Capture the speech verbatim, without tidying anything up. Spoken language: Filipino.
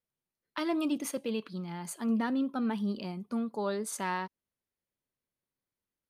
Alam niyo dito sa Pilipinas ang daming pamahiin tungkol sa